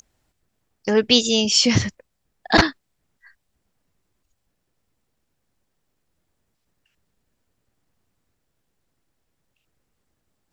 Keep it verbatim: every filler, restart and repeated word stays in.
因为毕竟学的，